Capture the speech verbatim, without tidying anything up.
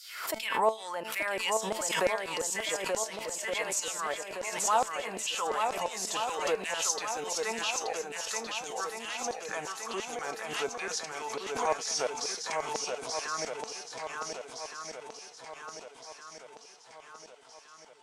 significant role in various misbearing decisions while initial build instinctual instinctual and agreement in the disbuild process process